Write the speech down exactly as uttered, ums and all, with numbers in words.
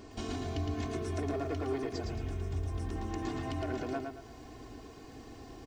मला तर कळू द्यायचं नाही, कारण त्यांना